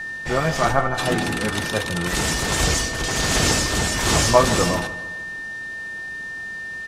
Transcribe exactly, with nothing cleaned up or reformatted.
To be honest, I haven't hated every second of this. I've moaned a lot.